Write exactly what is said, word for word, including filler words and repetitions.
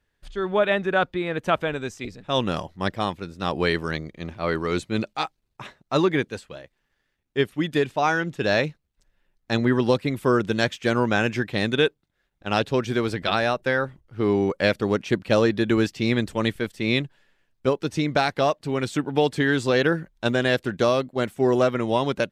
after what ended up being a tough end of the season? Hell no. My confidence is not wavering in Howie Roseman. I, I look at it this way. If we did fire him today and we were looking for the next general manager candidate, and I told you there was a guy out there who, after what Chip Kelly did to his team in twenty fifteen, built the team back up to win a Super Bowl two years later, and then after Doug went four eleven and one with that